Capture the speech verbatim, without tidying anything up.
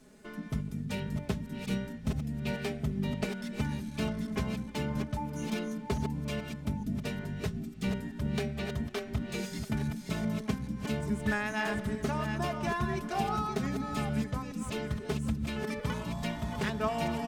Since man has become mechanical in his devices, and all